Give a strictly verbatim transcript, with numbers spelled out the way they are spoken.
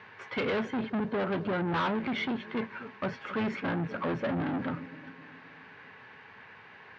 Setzte er sich mit der Regionalgeschichte Ostfrieslands auseinander.